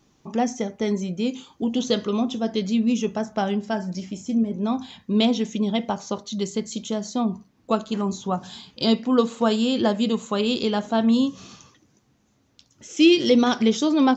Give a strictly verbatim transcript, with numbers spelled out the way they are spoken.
en place certaines idées ou tout simplement tu vas te dire oui, je passe par une phase difficile maintenant, mais je finirai par sortir de cette situation, quoi qu'il en soit. Et pour le foyer, la vie de foyer et la famille, si les, les choses ne marchent